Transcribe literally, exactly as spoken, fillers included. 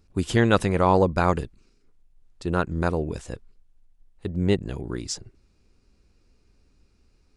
We care nothing at all about it. Do not meddle with it. Admit no reason.